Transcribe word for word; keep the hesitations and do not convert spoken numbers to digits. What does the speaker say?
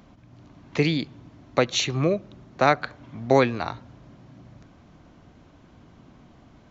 три. Почему так больно?